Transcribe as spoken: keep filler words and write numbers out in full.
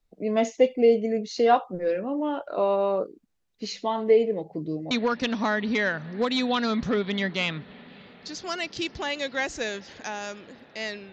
bir meslekle ilgili bir şey yapmıyorum ama uh, pişman değilim okuduğuma. You're working hard here. What do you want to improve in your game? Just want to keep playing aggressive um, and